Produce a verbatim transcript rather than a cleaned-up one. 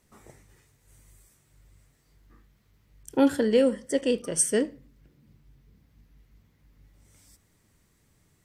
ونخليوه حتى كيتعسل.